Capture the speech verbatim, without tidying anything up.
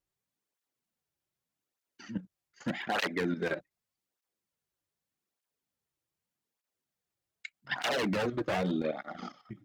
حرق ال حرق الجهاز بتاع ال